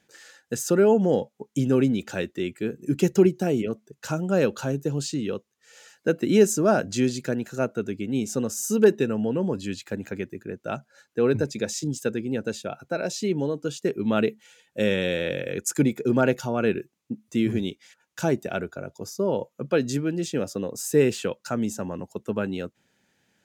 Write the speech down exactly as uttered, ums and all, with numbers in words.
でそれをもう祈りに変えていく。受け取りたいよって、考えを変えてほしいよ。だってイエスは十字架にかかった時にその全てのものも十字架にかけてくれた。で俺たちが信じた時に私は新しいものとして生まれ、えー、作り生まれ変われるっていうふうに書いてあるからこそ、やっぱり自分自身はその聖書、神様の言葉によって